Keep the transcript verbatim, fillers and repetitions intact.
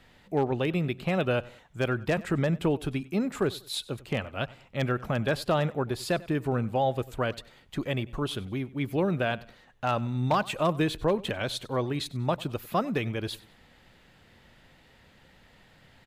or relating to Canada that are detrimental to the interests of Canada and are clandestine or deceptive or involve a threat to any person. We, we've learned that uh, much of this protest, or at least much of the funding that is